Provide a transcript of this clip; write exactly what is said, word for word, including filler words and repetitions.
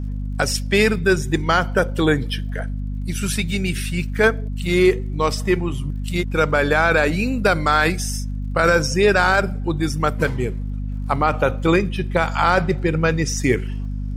as perdas de Mata Atlântica. Isso significa que nós temos que trabalhar ainda mais para zerar o desmatamento. A Mata Atlântica há de permanecer.